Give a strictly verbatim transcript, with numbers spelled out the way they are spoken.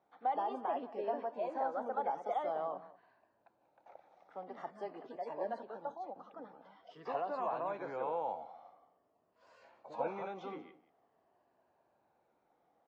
많은 말이 괴담 같은 이상한 소문도 났었어요. 그런데 갑자기 이렇게 잘난 척하는 거지. 잘난 척 안 하고요. 정리는 좀